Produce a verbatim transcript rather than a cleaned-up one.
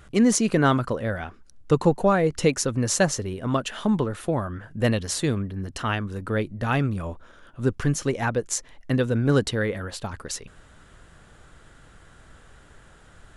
In this economical era, the kokwai takes of necessity a much humbler form than it assumed in the time of the great daimyo, of the princely abbots, and of the military aristocracy.